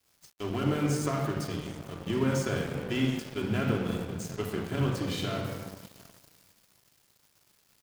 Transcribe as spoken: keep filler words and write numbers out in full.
The women's soccer team of U S A beat the Netherlands with a penalty shot